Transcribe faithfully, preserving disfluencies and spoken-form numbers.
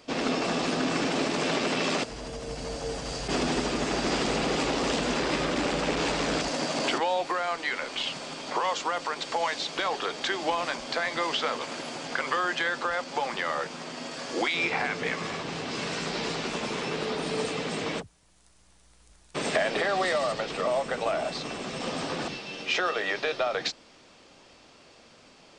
To all ground units, cross-reference points Delta two one and Tango seven. Converge aircraft boneyard. We have him. And here we are, Mister Hawk, at last. Surely you did not expect